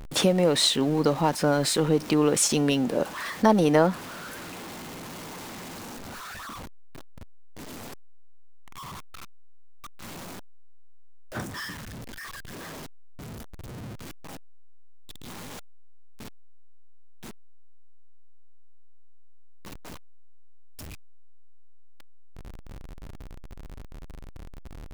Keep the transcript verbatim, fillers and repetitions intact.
一天没有食物的话，真的是会丢了性命的。那你呢？